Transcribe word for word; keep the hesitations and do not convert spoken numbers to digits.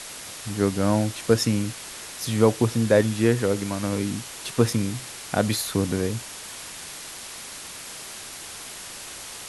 Jogão, tipo assim, se tiver oportunidade um dia, jogue, mano. E, tipo assim, absurdo, velho.